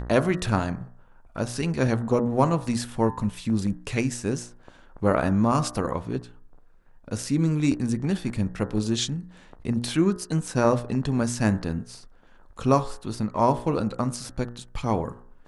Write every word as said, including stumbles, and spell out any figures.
Every time, I think I have got one of these four confusing cases where I am master of it. A seemingly insignificant preposition intrudes itself into my sentence, clothed with an awful and unsuspected power.